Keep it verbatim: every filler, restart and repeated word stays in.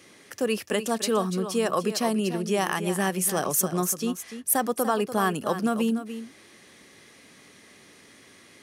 ktorých pretlačilo hnutie Obyčajní ľudia a nezávislé osobnosti, sabotovali plány obnovy,